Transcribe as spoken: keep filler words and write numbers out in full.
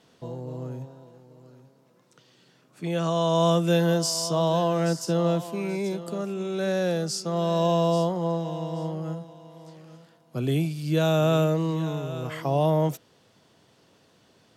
في هذه الساعة وفي كل ساعة وليا حافظا